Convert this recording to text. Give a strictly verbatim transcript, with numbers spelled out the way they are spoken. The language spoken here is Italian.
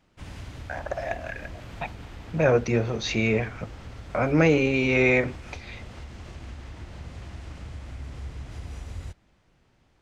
Eh, beh, oddio, sì. Ormai